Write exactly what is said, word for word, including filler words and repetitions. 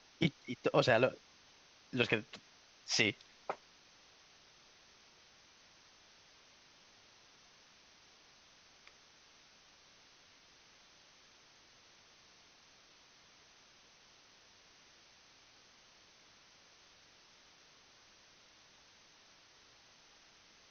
Y, y o sea, lo, los que... Sí.